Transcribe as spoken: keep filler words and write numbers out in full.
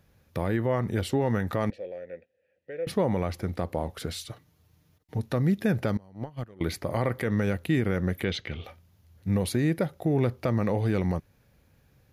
Taivaan ja Suomen kansalainen meidän suomalaisten tapauksessa. Mutta miten tämä on mahdollista arkemme ja kiireemme keskellä? No siitä kuulet tämän ohjelman